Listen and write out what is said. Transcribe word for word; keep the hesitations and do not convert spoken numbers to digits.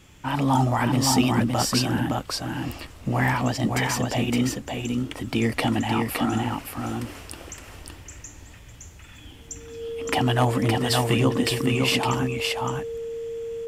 Not long where I've been seeing the buck sign, buck sign, where I was anticipating, anticipating the deer coming out, coming out from, and coming over into this field, this field, give me a shot.